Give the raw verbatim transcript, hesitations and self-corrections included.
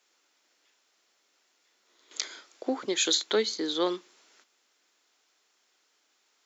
кухня шестой сезон